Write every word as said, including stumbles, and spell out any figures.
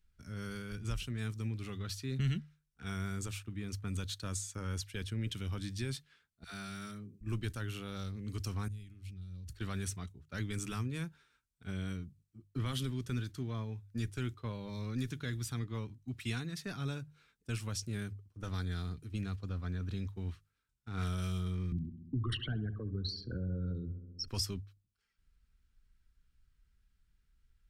Zawsze miałem w domu dużo gości. Mhm. Zawsze lubiłem spędzać czas z przyjaciółmi, czy wychodzić gdzieś. Lubię także gotowanie i różne odkrywanie smaków, tak? Więc dla mnie ważny był ten rytuał nie tylko, nie tylko jakby samego upijania się, ale też właśnie podawania wina, podawania drinków, ugoszczenia kogoś w sposób